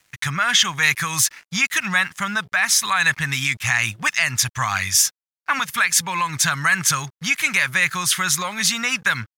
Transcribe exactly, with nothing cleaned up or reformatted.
Commercial vehicles you can rent from the best lineup in the U K with Enterprise. And with flexible long-term rental, you can get vehicles for as long as you need them,